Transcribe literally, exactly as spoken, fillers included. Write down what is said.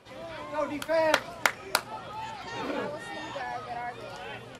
Go defense!